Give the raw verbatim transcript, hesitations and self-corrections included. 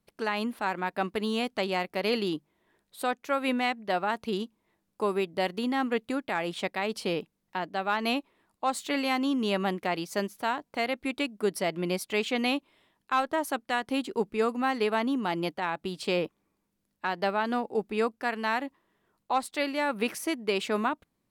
Klein pharma કંપનીએ તૈયાર કરેલી સોટ્રોવિમેબ દવાથી કોવિડ દર્દીના મૃત્યુ ટાળી શકાય છે. આ દવાને ઓસ્ટ્રેલિયાની નિયમનકારી સંસ્થા થેરેપ્યુટિક ગુડ્સ એડમિનિસ્ટ્રેશને આવતા સપ્તાહથી જ ઉપયોગમાં લેવાની માન્યતા આપી છે. આ દવાનો ઉપયોગ કરનાર ઓસ્ટ્રેલિયા વિકસિત દેશોમાં